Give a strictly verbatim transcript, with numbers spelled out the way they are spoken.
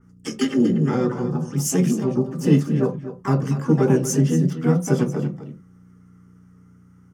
Euh, quand on a fruits secs, j'en prends beaucoup. Tu sais, les trucs genre abricot, banane séchée, ces trucs-là, ça j'aime pas.